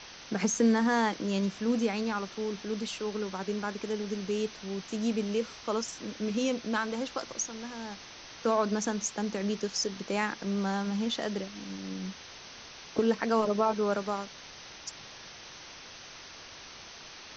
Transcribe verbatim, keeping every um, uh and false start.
باحس إنها يعني في load يا عيني على طول، في load الشغل وبعدين بعد كده load البيت، وتيجي بالليل خلاص م هي ما عندهاش وقت أصلًا إنها تقعد مثلًا تستمتع بيه، تفصل بتاع، ما ما هياش قادرة يعني كل حاجة ورا بعض، ورا بعض.